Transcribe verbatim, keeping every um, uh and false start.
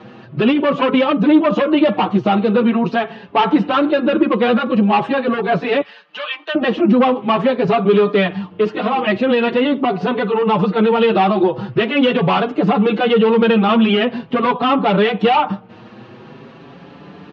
दलीब और सोडी, और दलीब और सोडी के पाकिस्तान के अंदर भी रूट्स हैं। पाकिस्तान के अंदर भी बकायदा कुछ माफिया के लोग ऐसे हैं जो इंटरनेशनल जुआ माफिया के साथ मिले होते हैं। इसके खिलाफ एक्शन लेना चाहिए पाकिस्तान के कानून नाफिज करने वाले इदारों को। देखें ये जो भारत के साथ मिलकर ये जो लोग मैंने नाम लिए हैं जो लोग काम कर रहे हैं, क्या